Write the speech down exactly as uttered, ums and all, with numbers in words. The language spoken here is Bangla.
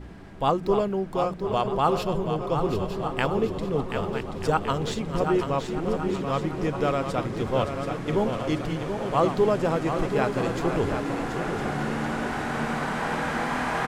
পালতোলা নৌকা বা পালসহ নৌকা হল এমন একটি নৌকা যা আংশিকভাবে বা পুরোপুরি নাবিকদের দ্বারা চালিত হয় এবং এটি পালতোলা জাহাজের থেকে আকারে ছোট হয়।